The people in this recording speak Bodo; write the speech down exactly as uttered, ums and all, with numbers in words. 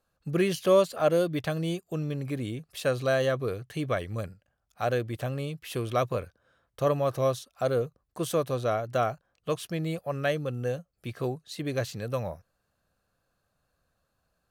वृषध्वज आरो बिथांनि उनमोनगिरि फिसाज्लायाबो थैबाय मोन आरो बिथांनि फिसौज्लाफोर धर्मध्वज आरो कुशध्वजआ दा लक्ष्मीनि अननाय मोननो बिखौ सिबिगासिनो दङ।